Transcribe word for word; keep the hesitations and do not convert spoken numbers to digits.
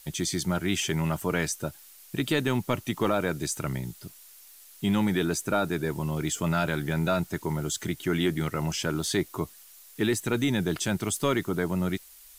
e ci si smarrisce in una foresta, richiede un particolare addestramento. I nomi delle strade devono risuonare al viandante come lo scricchiolio di un ramoscello secco e le stradine del centro storico devono